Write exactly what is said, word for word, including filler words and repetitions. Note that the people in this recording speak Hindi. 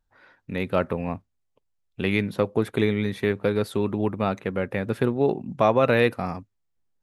नहीं काटूंगा। लेकिन सब कुछ क्लीन क्लीन शेव करके सूट वूट में आके बैठे हैं, तो फिर वो बाबा रहे कहाँ?